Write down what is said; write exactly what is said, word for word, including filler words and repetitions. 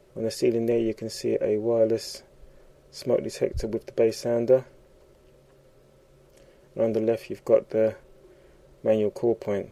On the ceiling there you can see a wireless smoke detector with the bass sounder. And on the left you've got the manual call point.